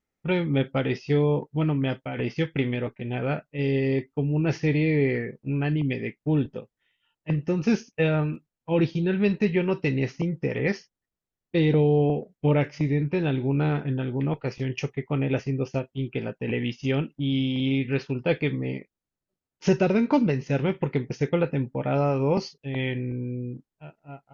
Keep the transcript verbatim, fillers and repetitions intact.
Siempre me pareció, bueno, me apareció primero que nada eh, como una serie, un anime de culto. Entonces, em, originalmente yo no tenía ese interés, pero por accidente en alguna, en alguna ocasión choqué con él haciendo zapping que la televisión y resulta que me, se tardó en convencerme porque empecé con la temporada dos en, a, a-